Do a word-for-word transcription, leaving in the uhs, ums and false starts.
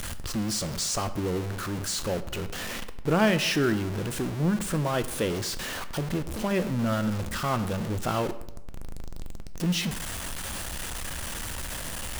Please, some soppy old Greek sculptor. But I assure you that if it weren't for my face, I'd be a quiet nun in the convent without... Didn't you...